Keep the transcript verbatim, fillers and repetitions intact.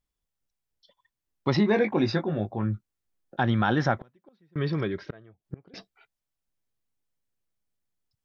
Pues sí, ver el Coliseo como con animales acuáticos sí se me hizo medio extraño, ¿no crees?